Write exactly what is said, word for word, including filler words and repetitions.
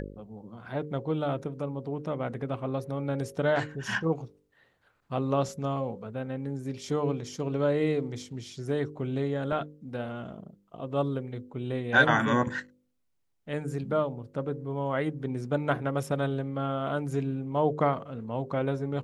طب حياتنا كلها هتفضل مضغوطة؟ بعد كده خلصنا قلنا نستريح في الشغل، خلصنا وبدأنا ننزل شغل. الشغل بقى ايه، مش مش زي الكلية، لا ده أضل من الكلية. انزل، اه. انزل بقى ومرتبط بمواعيد. بالنسبة لنا احنا مثلا لما انزل موقع، الموقع لازم